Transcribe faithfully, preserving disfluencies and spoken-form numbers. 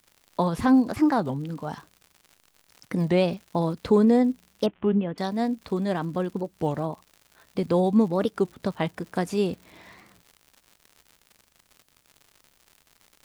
어, 상, 상관없는 거야. 근데, 어, 돈은, 예쁜 여자는 돈을 안 벌고 못 벌어. 근데 너무 머리끝부터 발끝까지,